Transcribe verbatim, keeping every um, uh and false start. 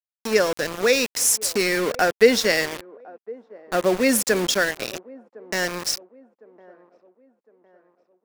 field and wakes to a vision of a wisdom journey. And